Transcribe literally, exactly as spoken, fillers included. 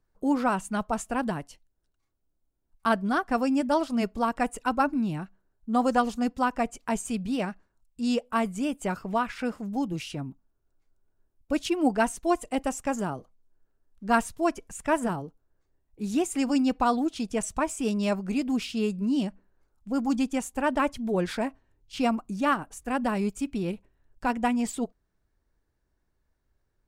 ужасно пострадать. Однако вы не должны плакать обо мне, но вы должны плакать о себе и о детях ваших в будущем. Почему Господь это сказал? Господь сказал: если вы не получите спасение в грядущие дни, вы будете страдать больше, чем я страдаю теперь, когда несу